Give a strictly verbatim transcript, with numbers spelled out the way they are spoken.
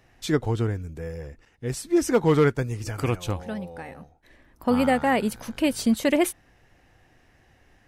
씨가 거절했는데 에스비에스가 거절했다는 얘기잖아요. 그렇죠. 그러니까요. 거기다가 아. 이제 국회에 진출을 했